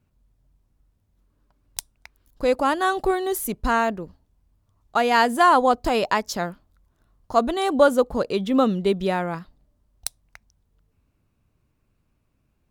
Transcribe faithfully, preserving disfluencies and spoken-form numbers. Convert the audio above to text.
Kwekwaanankor no si paado. Ɔyɛ adze a wɔtɔe akyɛr. Kɔbene bɔ dze kɔ edwuma mu da biara.